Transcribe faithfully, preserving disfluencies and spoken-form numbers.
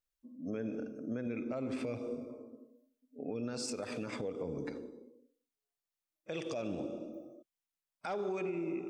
من من الألفا ونسرح نحو الأوميجا. القانون: أول